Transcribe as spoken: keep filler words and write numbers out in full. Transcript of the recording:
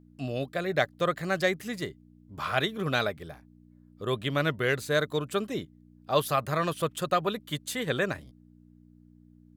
ମୁଁ କାଲି ଡାକ୍ତରଖାନା ଯାଇଥିଲି ଯେ ଭାରି ଘୃଣା ଲାଗିଲା । ରୋଗୀମାନେ ବେଡ୍ ସେୟାର କରୁଚନ୍ତି, ଆଉ ସାଧାରଣ ସ୍ୱଚ୍ଛତା ବୋଲି କିଛି ହେଲେ ନାହିଁ ।